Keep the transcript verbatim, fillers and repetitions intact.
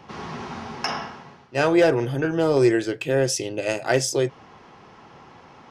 Now we add one hundred milliliters of kerosene to isolate